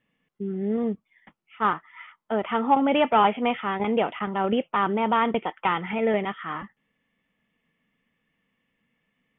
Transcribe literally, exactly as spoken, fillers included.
อืมค่ะเอ่อทางห้องไม่เรียบร้อยใช่ไหมคะงั้นเดี๋ยวทางเรารีบตามแม่บ้านไปจัดการให้เลยนะคะ